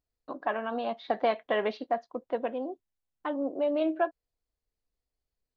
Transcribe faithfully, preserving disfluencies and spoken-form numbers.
কারণ আমি একসাথে একটার বেশি কাজ করতে পারিনি। আর মেন